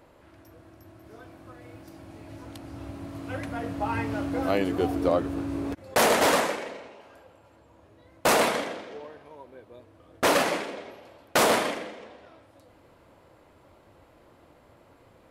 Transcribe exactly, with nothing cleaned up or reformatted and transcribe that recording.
I ain't a good photographer.